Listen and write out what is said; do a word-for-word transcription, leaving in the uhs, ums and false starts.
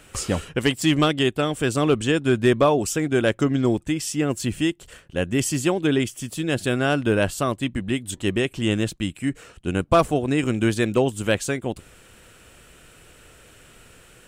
Effectivement, Gaétan, faisant l'objet de débats au sein de la communauté scientifique, la décision de l'Institut national de la santé publique du Québec, l'I N S P Q, de ne pas fournir une deuxième dose du vaccin contre